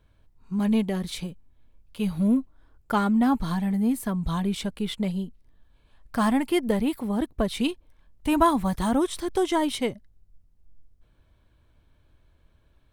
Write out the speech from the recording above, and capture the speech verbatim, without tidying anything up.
મને ડર છે કે હું કામના ભારણને સંભાળી શકીશ નહીં કારણ કે દરેક વર્ગ પછી તેમાં વધારો જ થતો જાય છે.